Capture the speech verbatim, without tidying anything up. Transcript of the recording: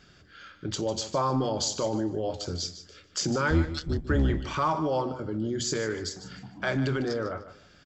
and towards far more stormy waters. Tonight, we bring you part one of a new series, End of an Era,